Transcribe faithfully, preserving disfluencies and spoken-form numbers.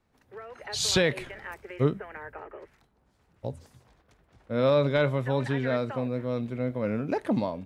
Sick. Uh. Wat? Ja, dan krijg je voor volgend seizoen uit. Kan ik wel doen. Lekker man.